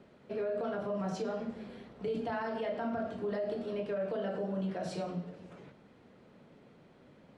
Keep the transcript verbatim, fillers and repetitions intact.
que ver con la formación de esta área tan particular que tiene que ver con la comunicación.